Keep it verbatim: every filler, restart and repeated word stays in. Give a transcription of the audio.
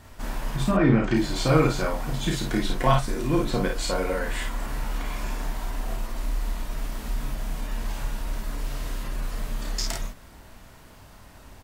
It's not even a piece of solar cell, it's just a piece of plastic that looks a bit solarish.